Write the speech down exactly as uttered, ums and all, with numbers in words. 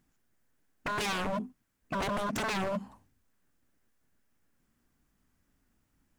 Não, no momento não.